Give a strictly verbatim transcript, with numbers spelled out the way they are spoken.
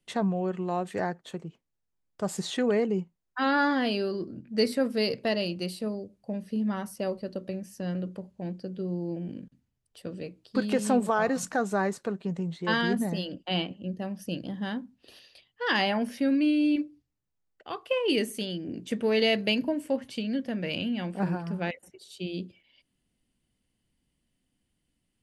de amor, Love Actually. Tu assistiu ele? Ah, eu, deixa eu ver, peraí, deixa eu confirmar se é o que eu tô pensando por conta do, deixa eu ver Porque são aqui. vários casais, pelo que eu entendi ali, Ah, né? sim, é, então sim, aham. Ah, é um filme ok, assim, tipo, ele é bem confortinho também, é um filme que tu Aham. vai assistir